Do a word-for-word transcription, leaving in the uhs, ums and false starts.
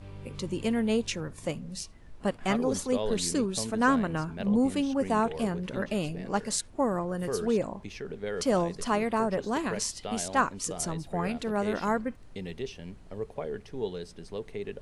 to the inner nature of things, but endlessly pursues phenomena, moving without end or aim, like a squirrel in its wheel, till, tired out at last, he stops at some point or other arbit- In addition, a required tool list is located